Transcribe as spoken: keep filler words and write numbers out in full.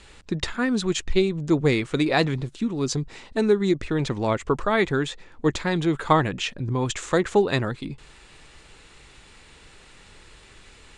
The times which paved the way for the advent of feudalism and the reappearance of large proprietors were times of carnage and the most frightful anarchy.